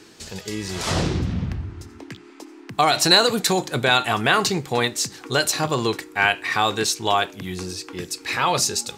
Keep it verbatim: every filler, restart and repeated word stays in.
and easy. All right, so now that we've talked about our mounting points, let's have a look at how this light uses its power system.